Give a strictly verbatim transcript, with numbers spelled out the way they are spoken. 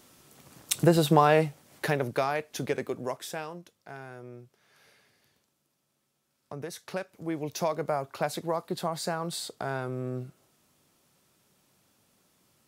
this is my kind of guide to get a good rock sound. Um, on this clip, we will talk about classic rock guitar sounds. Um,